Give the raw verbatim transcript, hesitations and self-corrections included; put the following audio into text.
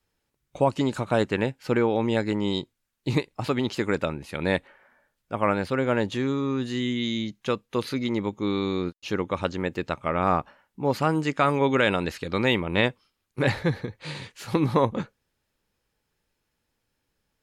小脇に抱えてね、それをお土産に遊びに来てくれたんですよね。だからね、それがね、じゅうじちょっと過ぎに僕収録始めてたから、もうさんじかんごぐらいなんですけどね、今ね。その、